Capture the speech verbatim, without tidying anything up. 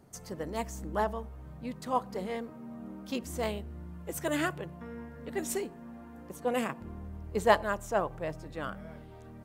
to the next level, you talk to him, keep saying, it's going to happen. You're going to see. It's going to happen. Is that not so, Pastor John?